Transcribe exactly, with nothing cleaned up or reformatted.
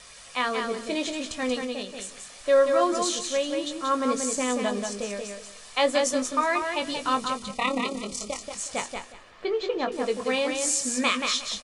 Alan had finished returning thanks. There arose a strange, ominous sound on the stairs, as of some hard, heavy object bounding from step to step, finishing up with a grand smash